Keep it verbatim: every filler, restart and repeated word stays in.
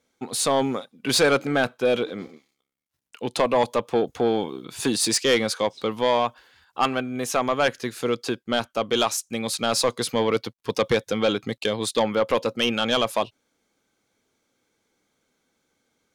som du säger att ni mäter och tar data på, på fysiska egenskaper. Vad använder ni samma verktyg för att typ mäta belastning och såna här saker som har varit uppe på tapeten väldigt mycket hos dem vi har pratat med innan i alla fall?